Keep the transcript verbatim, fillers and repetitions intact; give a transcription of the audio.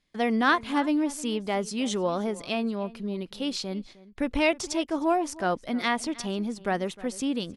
They're not having received as usual his annual communication, prepared to take a horoscope and ascertain his brother's proceeding.